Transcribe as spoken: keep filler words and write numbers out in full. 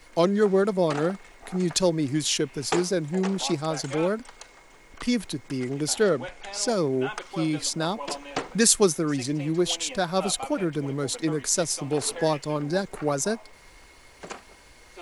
On your word of honor, can you tell me whose ship this is and whom she has aboard? Peeved at being disturbed. So, he snapped. This was the reason you wished to have us quartered in the most inaccessible spot on deck, was it?